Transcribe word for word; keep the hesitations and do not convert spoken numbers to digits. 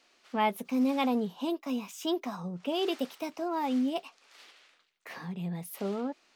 わずかながらに変化や進化を受け入れてきたとはいえ、これはそう